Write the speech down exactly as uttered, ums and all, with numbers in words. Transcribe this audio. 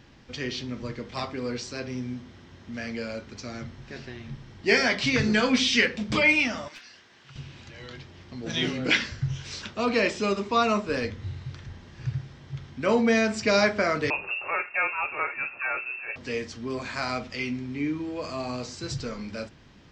Notation of like a popular setting manga at the time. Good thing. Yeah, Kia, no shit. Bam! Dude. I'm a weeb. Okay, so the final thing. No Man's Sky Foundation updates will have a new uh, system that's